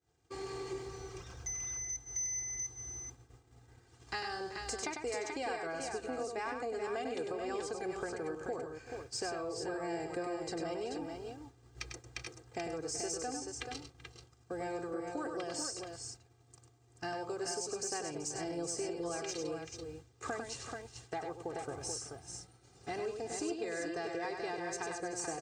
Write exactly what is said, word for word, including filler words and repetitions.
And to check the I P address, we can go back into the menu, but we also can print a report. So we're going to go to menu, and go to system, we're going to go to report list, and we'll go to system settings, and you'll see it will actually print that report for us. And we can see here that the I P address has been set